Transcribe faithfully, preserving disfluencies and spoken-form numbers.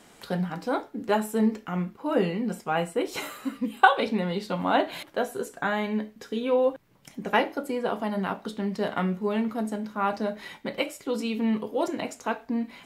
drin hatte. Das sind Ampullen, das weiß ich. Die habe ich nämlich schon mal. Das ist ein Trio. Drei präzise aufeinander abgestimmte Ampullenkonzentrate mit exklusiven Rosenextrakten,